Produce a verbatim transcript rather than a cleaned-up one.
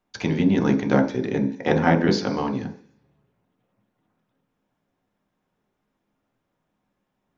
is conveniently conducted in anhydrous ammonia.